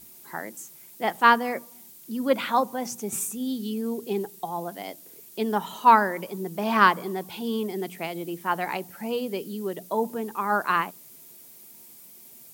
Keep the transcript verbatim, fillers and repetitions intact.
hearts. That, Father, you would help us to see you in all of it, in the hard, in the bad, in the pain, in the tragedy. Father, I pray that you would open our eyes